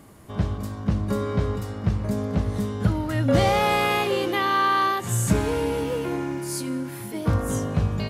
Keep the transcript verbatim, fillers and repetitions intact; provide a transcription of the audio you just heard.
We may not seem to fit